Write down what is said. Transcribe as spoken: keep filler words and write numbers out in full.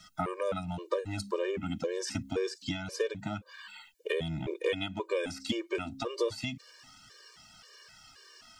a una de las montañas por ahí, porque también se puede esquiar cerca en, en época de esquí, pero tanto así